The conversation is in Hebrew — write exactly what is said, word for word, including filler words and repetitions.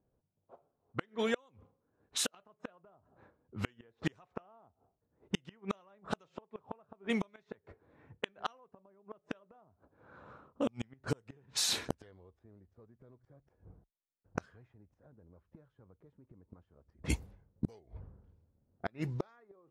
בן גוריון, שעת הצעדה, ויש לי הפתעה. הגיעו נעליים חדשות לכל החברים במשק. אנעל אותם היום לצעדה. אני מתרגש. אתם רוצים לצעוד איתנו קצת? אחרי שנצעד אני מבטיח שאבקש מכם את מה שרציתי. בואו. אני בא,